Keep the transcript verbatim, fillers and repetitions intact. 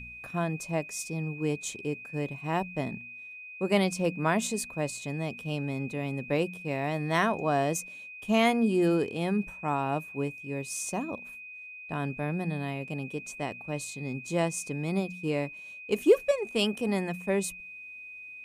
context in which it could happen. We're going to take Marcia's question that came in during the break here, and that was, can you improv with yourself? Don Berman and I are going to get to that question in just a minute here. If you've been thinking in the first